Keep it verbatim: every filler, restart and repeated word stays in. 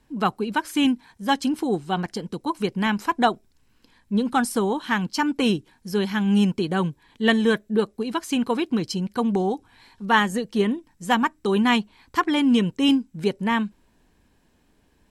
vào quỹ vaccine do Chính phủ và Mặt trận Tổ quốc Việt Nam phát động. Những con số hàng trăm tỷ rồi hàng nghìn tỷ đồng lần lượt được quỹ vaccine covid mười chín công bố và dự kiến ra mắt tối nay thắp lên niềm tin Việt Nam